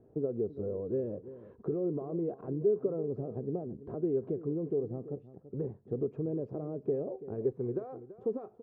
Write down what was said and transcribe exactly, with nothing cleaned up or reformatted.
생각이었어요. 네. 그럴 마음이 안 될 거라는 생각하지만 다들 이렇게 긍정적으로 생각합시다. 네. 저도 초면에 사랑할게요. 알겠습니다. 초사.